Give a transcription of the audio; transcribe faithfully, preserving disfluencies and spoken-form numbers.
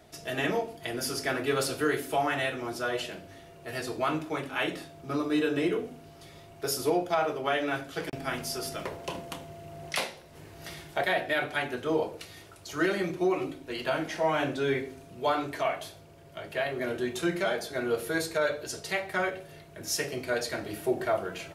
enamel, and this is going to give us a very fine atomization. It has a one point eight millimeter needle. This is all part of the Wagner click and paint system. Okay, now to paint the door. It's really important that you don't try and do one coat. Okay, we're going to do two coats. We're going to do a first coat as a tack coat, and the second coat is going to be full coverage.